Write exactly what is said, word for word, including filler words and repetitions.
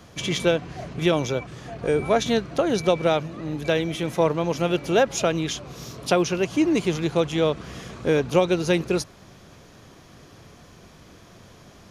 ściśle wiąże. Właśnie to jest dobra, wydaje mi się, forma, może nawet lepsza niż cały szereg innych, jeżeli chodzi o drogę do zainteresowania.